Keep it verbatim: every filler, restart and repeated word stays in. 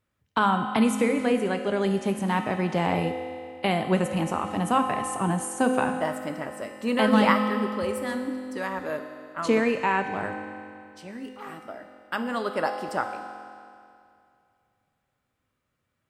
Um, and he's very lazy. Like literally he takes a nap every day uh, with his pants off in his office on a sofa. That's fantastic. Do you know and the like, actor who plays him? Do I have a... I'll Jerry look. Adler. Jerry Adler. I'm going to look it up. Keep talking.